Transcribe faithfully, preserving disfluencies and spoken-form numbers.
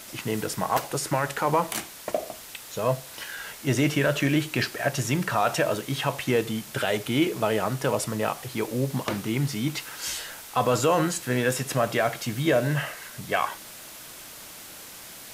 Ich nehme das mal ab, das Smart Cover. So. Ihr seht hier natürlich gesperrte SIM-Karte. Also ich habe hier die drei G Variante, was man ja hier oben an dem sieht. Aber sonst, wenn wir das jetzt mal deaktivieren, ja,